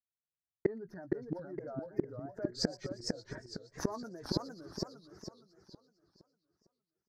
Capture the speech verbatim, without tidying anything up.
In the Tempest, what you've got is effect sections from the mixer.